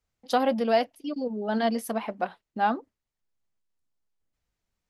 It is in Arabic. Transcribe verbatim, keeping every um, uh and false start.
اتشهرت دلوقتي وانا لسه بحبها. نعم.